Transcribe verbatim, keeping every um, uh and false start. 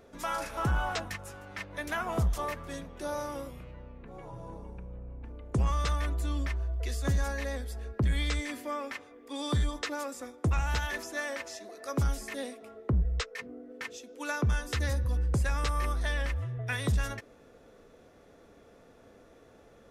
My heart, and now I'm open door. One, two, kiss on your lips. Three, four, pull you closer. Five, six, she wake up my stick. She pull out my stick. Oh, seven, eight, I ain't tryna.